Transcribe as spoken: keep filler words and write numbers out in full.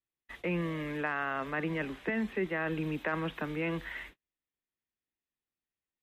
En la Mariña Lucense ya limitamos también